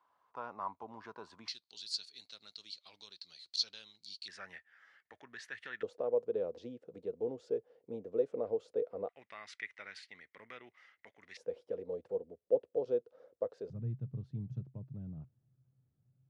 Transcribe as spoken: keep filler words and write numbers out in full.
nám pomůžete zvýšit pozice v internetových algoritmech. Předem díky za ně. Pokud byste chtěli dostávat videa dřív, vidět bonusy, mít vliv na hosty a na otázky, které s nimi proberu, pokud byste chtěli moji tvorbu podpořit, pak si zadejte prosím předplatné na